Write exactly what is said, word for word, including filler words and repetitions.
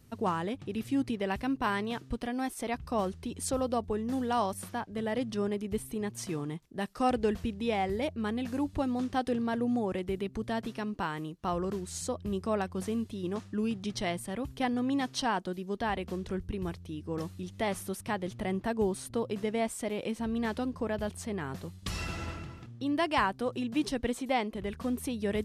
la quale i rifiuti della Campania potranno essere accolti solo dopo il nulla osta della regione di destinazione. D'accordo il P D L, ma nel gruppo è montato il malumore dei deputati campani Paolo Russo, Nicola Cosentino, Luigi Cesaro, che hanno minacciato di votare contro il primo articolo. Il testo scade il trenta agosto e deve essere esaminato ancora dal Senato. Indagato il vicepresidente del Consiglio regionale